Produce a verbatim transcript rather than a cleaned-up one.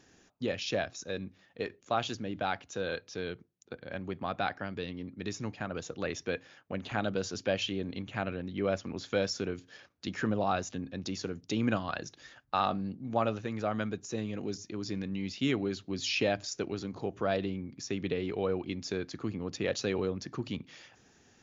yeah, chefs. And it flashes me back to, to, and with my background being in medicinal cannabis at least, but when cannabis, especially in, in Canada and the U S, when it was first sort of decriminalized and, and de sort of demonized, um, one of the things I remembered seeing, and it was it was in the news here, was was chefs that was incorporating C B D oil into to cooking, or T H C oil into cooking.